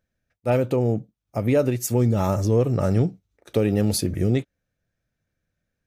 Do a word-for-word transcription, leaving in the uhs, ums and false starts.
dajme tomu, a vyjadriť svoj názor na ňu, ktorý nemusí byť unik.